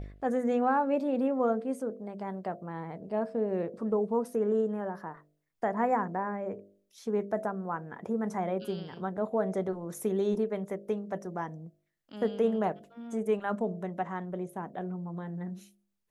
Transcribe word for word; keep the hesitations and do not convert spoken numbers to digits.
แต่จริงๆว่าวิธีที่เวิร์กที่สุดในการกลับมาก็คือดูพวกซีรีส์เนี่ยแหละค่ะแต่ถ้าอยากได้ชีวิตประจำวันอะที่มันใช้ได้อืจริงอะมันมก็ควรจะดูซีรีส์ที่เป็นเซตติ้งปัจจุบันอืเซตติ้งแบบจมริงๆแล้วผมเป็นประธานบริษัทอารมณ์ประมาณนั้น